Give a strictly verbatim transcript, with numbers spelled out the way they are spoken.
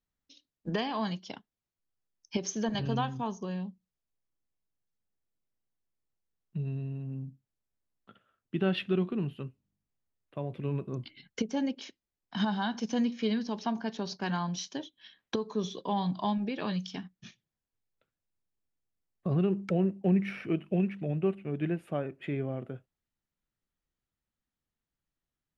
D on iki. Hepsi de ne kadar Hmm, fazla ya. hmm. Bir daha şıkları okur musun? Tam hatırlamadım. Titanic, haha, Titanic filmi toplam kaç Oscar almıştır? Dokuz, on, on bir, on iki. Sanırım on, on üç, ö- on üç mü on dört mü ödüle sahip şeyi vardı.